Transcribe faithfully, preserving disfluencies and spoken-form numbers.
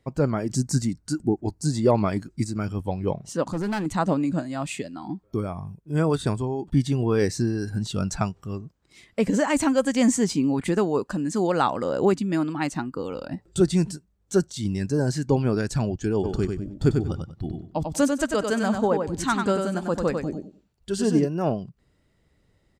再买一支自己自我我自己要买一个一支麦克风用。是、哦、可是那你插头你可能要选哦。对啊，因为我想说毕竟我也是很喜欢唱歌。欸、可是爱唱歌这件事情我觉得我可能是我老了、欸、我已经没有那么爱唱歌了、欸、最近这这几年真的是都没有在唱，我觉得我退步退步很多。哦，这这个真的会不唱歌真的会退步，就是连那种